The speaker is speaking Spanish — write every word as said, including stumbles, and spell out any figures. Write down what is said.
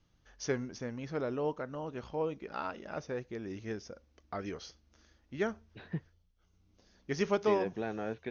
Se, se me hizo la loca, no, que joven, que, ah, ya sabes que le dije sa- adiós. Y ya, y así fue Sí, de todo. plano, es que